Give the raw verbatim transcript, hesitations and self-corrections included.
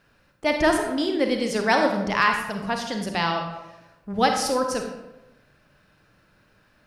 That doesn't mean that it is irrelevant to ask them questions about what sorts of